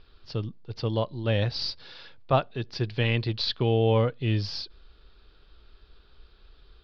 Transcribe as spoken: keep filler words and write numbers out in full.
It's a, it's a lot less, but its advantage score is